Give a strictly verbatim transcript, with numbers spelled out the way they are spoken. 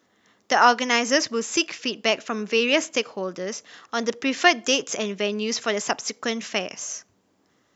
The organisers will seek feedback from various stakeholders on the preferred dates and venues for the subsequent fairs